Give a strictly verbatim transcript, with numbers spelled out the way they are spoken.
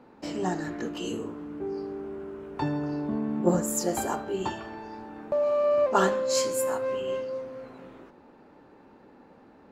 खिलाना तो केউ বজ্র চাপে পাঞ্চি চাপে